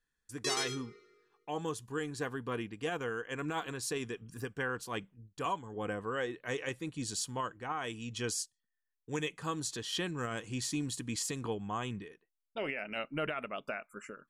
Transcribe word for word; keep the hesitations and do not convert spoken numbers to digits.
the guy who almost brings everybody together. And I'm not going to say that, that Barrett's like dumb or whatever. I, I, I think he's a smart guy. He just, when it comes to Shinra, he seems to be single-minded. Oh yeah, no, no doubt about that for sure.